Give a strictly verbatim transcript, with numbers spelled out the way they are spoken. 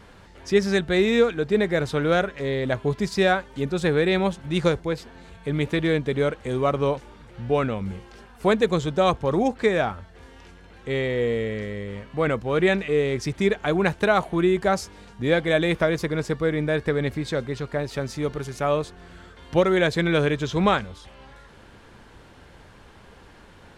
Si ese es el pedido, lo tiene que resolver eh, la justicia y entonces veremos, dijo después el Ministerio de Interior Eduardo Bonomi. Fuentes consultados por búsqueda. Eh, bueno, podrían eh, existir algunas trabas jurídicas debido a que la ley establece que no se puede brindar este beneficio a aquellos que hayan sido procesados por violación de los derechos humanos.